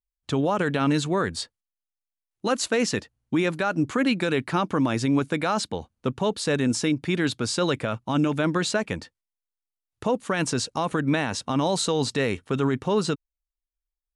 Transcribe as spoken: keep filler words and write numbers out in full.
to water down his words. Let's face it, we have gotten pretty good at compromising with the gospel, the Pope said in Saint Peter's Basilica on November second. Pope Francis offered Mass on All Souls' Day for the repose of